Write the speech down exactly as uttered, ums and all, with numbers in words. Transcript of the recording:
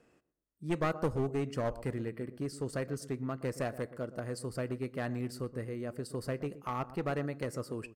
ये बात तो हो गई जॉब के रिलेटेड कि सोसाइटल स्टिग्मा कैसे अफेक्ट करता है, सोसाइटी के क्या नीड्स होते हैं या फिर सोसाइटी आपके बारे में कैसा सोचती